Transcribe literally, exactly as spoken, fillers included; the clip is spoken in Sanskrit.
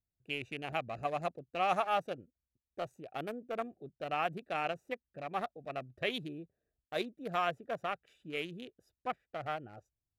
केशिनः बहवः पुत्राः आसन्, तस्य अनन्तरम् उत्तराधिकारस्य क्रमः उपलब्धैः ऐतिहासिकसाक्ष्यैः स्पष्टः नास्ति।